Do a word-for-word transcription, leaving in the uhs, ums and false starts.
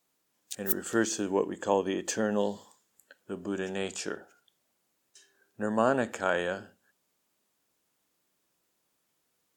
And it refers to what we call the eternal, the Buddha nature. Nirmanakaya